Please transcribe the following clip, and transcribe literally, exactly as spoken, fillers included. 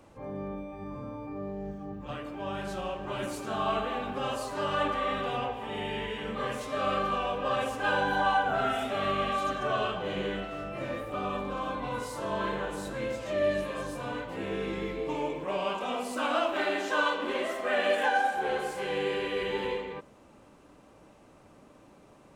Likewise a bright star in the sky did appear, which led the wise men from the age to draw near. They found the Messiah, sweet Jesus the King, who brought us salvation, his praises will sing.